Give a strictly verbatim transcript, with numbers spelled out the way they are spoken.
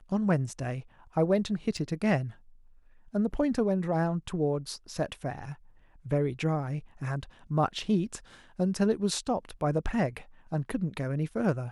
On Wednesday I went and hit it again, and the pointer went round towards Set Fair, very dry and much heat, until it was stopped by the peg and couldn't go any further.